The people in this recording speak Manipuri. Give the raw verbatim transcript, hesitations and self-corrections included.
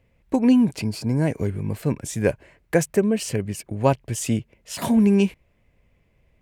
ꯄꯨꯛꯅꯤꯡ ꯆꯤꯡꯁꯤꯟꯅꯤꯡꯉꯥꯏ ꯑꯣꯏꯕ ꯃꯐꯝ ꯑꯁꯤꯗ ꯀꯁꯇꯃꯔ ꯁꯔꯚꯤꯁ ꯋꯥꯠꯄꯁꯤ ꯁꯥꯎꯅꯤꯡꯉꯤ꯫